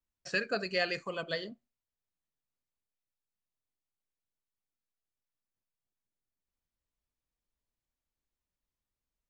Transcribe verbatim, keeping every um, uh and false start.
cerca o te queda lejos la playa?